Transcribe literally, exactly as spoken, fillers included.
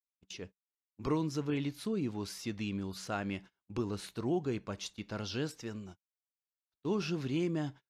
Бронзовое лицо его с седыми усами было строго и почти торжественно. В то же время